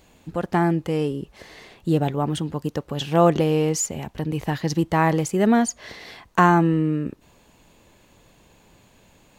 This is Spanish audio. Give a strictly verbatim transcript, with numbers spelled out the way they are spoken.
importante y, y evaluamos un poquito pues roles, eh, aprendizajes vitales y demás. Um,